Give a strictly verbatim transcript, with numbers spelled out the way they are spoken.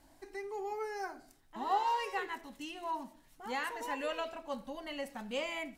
Tengo bóvedas. Oigan a tu tío. Vamos, ya me salió el otro con túneles también.